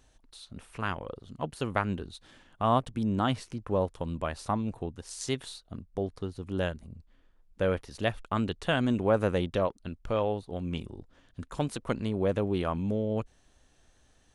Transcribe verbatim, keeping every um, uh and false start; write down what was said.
and flowers and observandas are to be nicely dwelt on by some called the sieves and bolters of learning, though it is left undetermined whether they dealt in pearls or meal, and consequently whether we are more